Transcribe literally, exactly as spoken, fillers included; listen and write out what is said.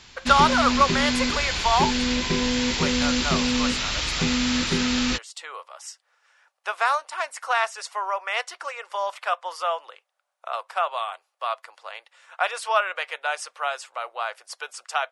Daughter romantically involved? Wait, no, no, of course not. That's not there's, there's two of us. The Valentine's class is for romantically involved couples only. Oh, come on, Bob complained. I just wanted to make a nice surprise for my wife and spend some time